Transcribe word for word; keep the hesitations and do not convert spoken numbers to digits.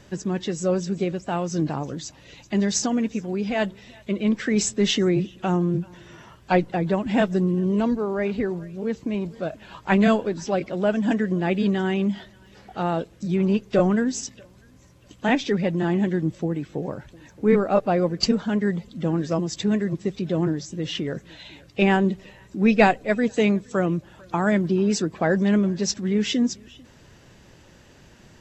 as much as those who gave one thousand dollars. And there's so many people. We had an increase this year. We, um, I, I don't have the number right here with me, but I know it was like eleven ninety-nine uh, unique donors. Last year we had nine hundred forty-four. We were up by over two hundred donors, almost two hundred fifty donors this year. And we got everything from R M Ds, required minimum distributions,